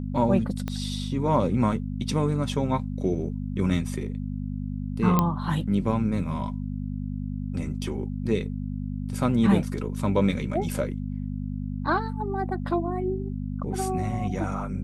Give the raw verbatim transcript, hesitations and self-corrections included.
あ、うおいくつ？ちは今、一番上が小学校よねん生あで、あ、はい。にばんめが年長で、でさんにんいるはい。んですけど、さんばんめが今お、にさいああ、まだ可愛いですね。い頃。やー、